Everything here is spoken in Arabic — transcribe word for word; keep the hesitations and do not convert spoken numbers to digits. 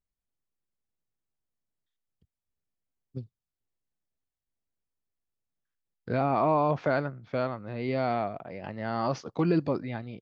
لا اه اه فعلا فعلا هي يعني أص... كل الب... يعني